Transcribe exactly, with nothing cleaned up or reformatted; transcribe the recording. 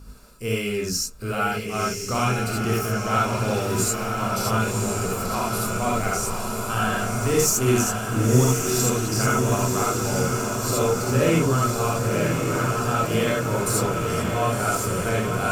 is that I've gone into different rabbit holes on the podcast, and this is one such example of rabbit hole. So today we're going to talk about the air quotes of the podcast.